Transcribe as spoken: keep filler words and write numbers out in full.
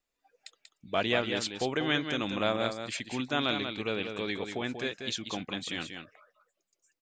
Variables pobremente nombradas dificultan la lectura del código fuente y su comprensión.